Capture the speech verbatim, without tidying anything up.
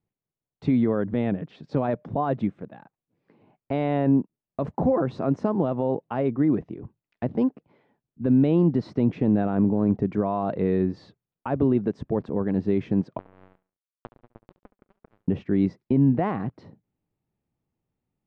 to your advantage. So I applaud you for that. And of course, on some level, I agree with you. I think the main distinction that I'm going to draw is I believe that sports organizations are industries in that